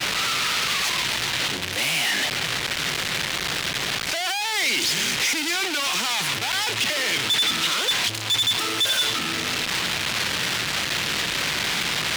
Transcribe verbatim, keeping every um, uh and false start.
Man. Hey! You're not half bad, kid! Huh?